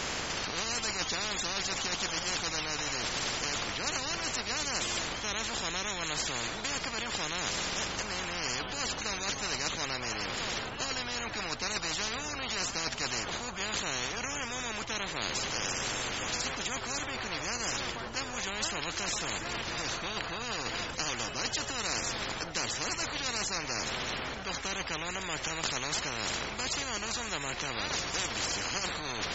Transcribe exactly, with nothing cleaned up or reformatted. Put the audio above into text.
دیگه چند سال شد که دیگه خدا ندیده. کجا روان هستی بیادر؟ طرف خانه روان هستم. بیا که بریم خانه. نه نه باز کدام وقت دیگه خانه میریم. حالا میرم که موتر بیجای اونجا استاد کردیم. خوب بیا خیلی روی ما مو طرف است. راستی کجا کار میکنی بیادر؟ در موجای سابق هستم. خوب خوب اولادت چطور است؟ درس ها در کجا رسنده؟ دختر کلانم مکتب خلاص کرد. بچه هنوزم در مکتب است. بسیار خوب.